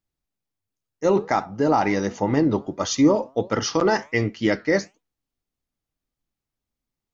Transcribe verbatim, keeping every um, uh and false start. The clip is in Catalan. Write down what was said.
El cap de l'Àrea de Foment d'Ocupació o persona en qui aquest